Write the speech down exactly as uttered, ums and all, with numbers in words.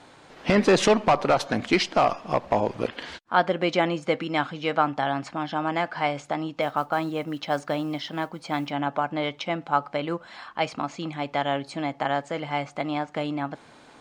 Հենց այսօր պատրաստ ենք ճիշտ է ապահովել։ Ադրբեջանից դեպի Նախիջևան տարանցման ժամանակ Հայաստանի տեղական եւ միջազգային նշանակության ճանապարհները չեն փակվելու, այս մասին հայտարարություն է տարածել Հայաստանի ազգային